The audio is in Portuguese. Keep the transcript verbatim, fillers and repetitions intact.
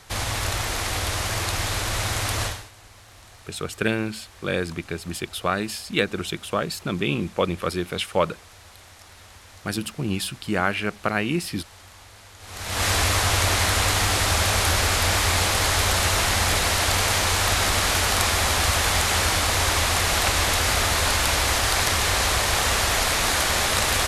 Pessoas trans, lésbicas, bissexuais e heterossexuais também podem fazer fast foda. Mas eu desconheço que haja para esses